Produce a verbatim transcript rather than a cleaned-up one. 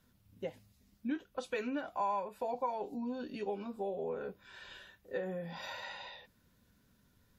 ja, nyt og spændende, og foregår ude i rummet, hvor øh, øh,